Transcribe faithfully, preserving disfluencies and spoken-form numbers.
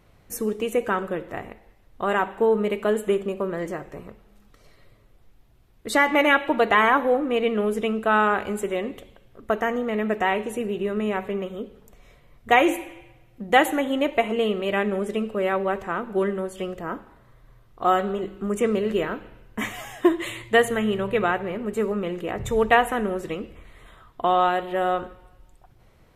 खूबसूरती से काम करता है और आपको मिरेकल्स देखने को मिल जाते हैं। शायद मैंने आपको बताया हो मेरे नोज रिंग का इंसिडेंट, पता नहीं मैंने बताया किसी वीडियो में या फिर नहीं। गाइज दस महीने पहले मेरा नोज रिंग खोया हुआ था, गोल्ड नोज रिंग था और मिल, मुझे मिल गया दस महीनों के बाद में मुझे वो मिल गया, छोटा सा नोज रिंग। और